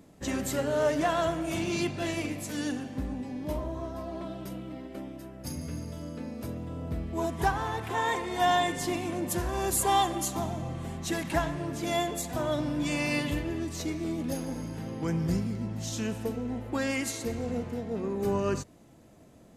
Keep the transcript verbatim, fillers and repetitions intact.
就这样一辈子不忘，我打开爱情这扇窗，却看见长夜日凄凉。问你是否会舍得我？